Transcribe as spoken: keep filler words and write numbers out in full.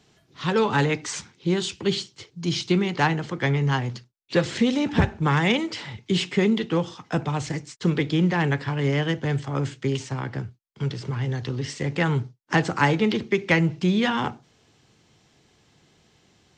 Hallo Alex, hier spricht die Stimme deiner Vergangenheit. Der Philipp hat meint, ich könnte doch ein paar Sätze zum Beginn deiner Karriere beim VfB sagen. Und das mache ich natürlich sehr gern. Also eigentlich begann die ja